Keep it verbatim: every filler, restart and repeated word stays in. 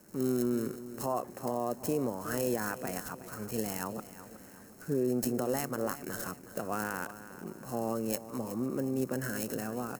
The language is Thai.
อืมพอพอที่หมอให้ยาไปอะครับครั้งที่แล้วคือจริงๆตอนแรกมันหลับนะครับแต่ว่าพอเงี้ยหมอมันมีปัญหาอีกแล้วว่า